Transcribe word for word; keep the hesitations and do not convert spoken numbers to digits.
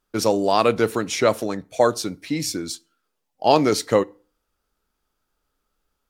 There's a lot of different shuffling parts and pieces on this coach.